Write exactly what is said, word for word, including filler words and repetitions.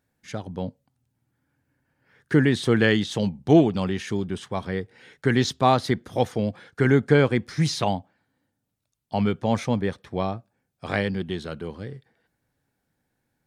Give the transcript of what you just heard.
charbon. Que les soleils sont beaux dans les chaudes soirées, que l'espace est profond, que le cœur est puissant. En me penchant vers toi, reine des adorés,